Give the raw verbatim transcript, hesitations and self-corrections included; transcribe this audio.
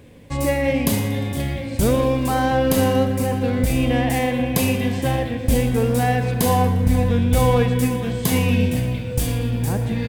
So my love Katharina and me decided to take a last walk through the noise to the sea. Not to